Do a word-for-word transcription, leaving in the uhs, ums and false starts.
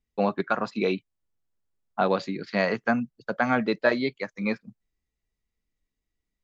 como que el carro sigue ahí, algo así. O sea, es tan- está tan al detalle que hacen eso.